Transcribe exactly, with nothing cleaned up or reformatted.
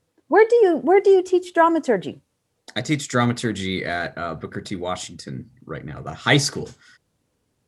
Where do you where do you teach dramaturgy? I teach dramaturgy at uh, Booker T. Washington right now, the high school.